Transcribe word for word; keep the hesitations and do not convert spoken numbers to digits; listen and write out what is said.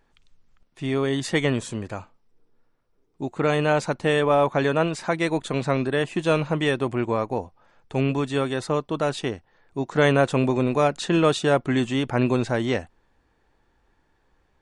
브이오에이 세계뉴스입니다. 우크라이나 사태와 관련한 사 개국 정상들의 휴전 합의에도 불구하고 동부 지역에서 또다시 우크라이나 정부군과 친러시아 분리주의 반군 사이에